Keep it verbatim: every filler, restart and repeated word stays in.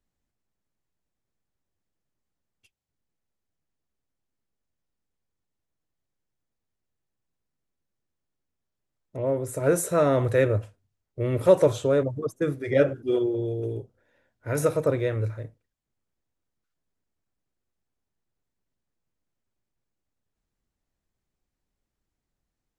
اه بس حاسسها متعبة ومخاطر شوية، موضوع ستيف بجد، و حاسسها خطر جامد الحقيقة.